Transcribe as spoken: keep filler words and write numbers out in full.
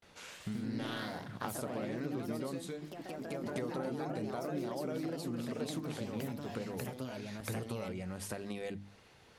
Nada, hasta por ahí en el dos mil once, que otra vez lo intentaron y ahora viene un resurgimiento, pero, pero, todavía no está, pero todavía no está al nivel